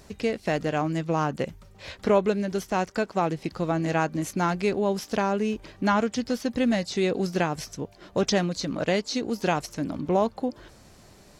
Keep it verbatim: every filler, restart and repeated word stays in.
federalne vlade. Problem nedostatka kvalifikovane radne snage u Australiji naročito se primećuje u zdravstvu, o čemu ćemo reći u zdravstvenom bloku,